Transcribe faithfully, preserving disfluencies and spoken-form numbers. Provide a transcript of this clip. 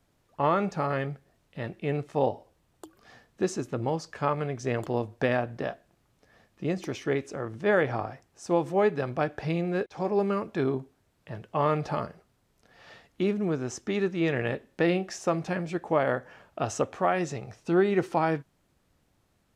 on time, and in full. This is the most common example of bad debt. The interest rates are very high, so avoid them by paying the total amount due and on time. Even with the speed of the internet, banks sometimes require a surprising three to five